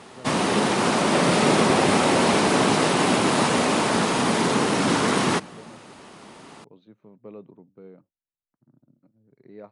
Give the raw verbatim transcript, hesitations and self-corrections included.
وظيفة في بلد أوروبية. إيه